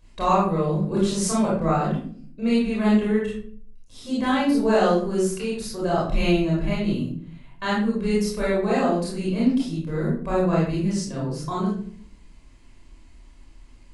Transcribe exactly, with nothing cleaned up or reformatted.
Doggerel, which is somewhat broad, may be rendered, "He dines well who escapes without paying a penny, and who bids farewell to the innkeeper by wiping his nose on the